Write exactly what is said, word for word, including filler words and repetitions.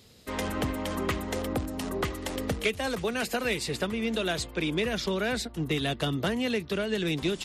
¿Qué tal? Buenas tardes. Se están viviendo las primeras horas de la campaña electoral del veintiocho